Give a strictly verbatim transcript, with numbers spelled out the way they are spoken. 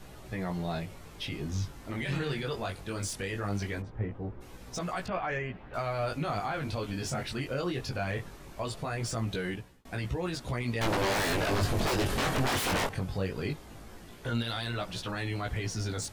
thing I'm like, cheers. And I'm getting really good at like doing speed runs against people. Some I told I uh no, I haven't told you this actually. Earlier today, I was playing some dude, and he brought his queen down and I was completely completely. And then I ended up just arranging my pieces in a